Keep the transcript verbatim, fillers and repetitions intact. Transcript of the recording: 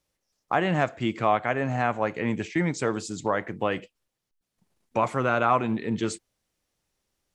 I didn't have Peacock. I didn't have like any of the streaming services where I could like buffer that out and, and just